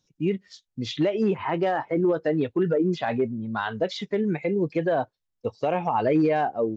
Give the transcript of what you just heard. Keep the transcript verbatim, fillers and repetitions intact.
كتير، مش لاقي حاجه حلوه تانية، كل الباقيين مش عاجبني. ما عندكش فيلم حلو كده تقترحه عليا، او